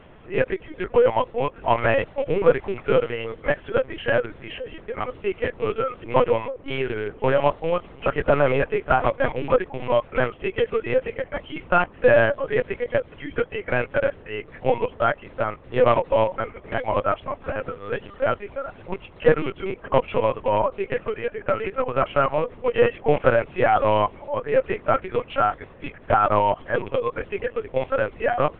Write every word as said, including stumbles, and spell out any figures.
értékűző folyamatot, amely a hungarikum törvény megszületése előtt is egyébként már a Székelyföldön egy nagyon élő folyamatot, csak éppen nem értéktárnak, nem hungarikumnak, nem székelyföldi értékeknek hívták, de az értékeket gyűjtötték, rendszerezték, gondozták, hiszen nyilván ott a nemzeti megmaradásnak lehet ez az egyik feltétele. Úgy kerültünk kapcsolatba a Székelyföldi Értéktár létrehozásával, hogy egy konferenciára az Értéktárbizottság titkára elutazott egy székelyföldi konferenciára,